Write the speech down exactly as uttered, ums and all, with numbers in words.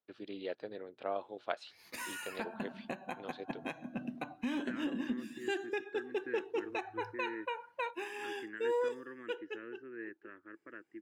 Preferiría tener un trabajo fácil y tener un jefe, no sé tú. Claro, no, sí, estoy totalmente de acuerdo. Creo que al final está muy romantizado eso de trabajar para ti,